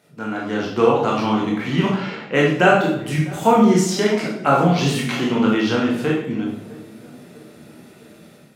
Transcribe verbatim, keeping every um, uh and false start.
d'un alliage d'or, d'argent et de cuivre. Elle date du premier siècle avant Jésus-Christ. On n'avait jamais fait une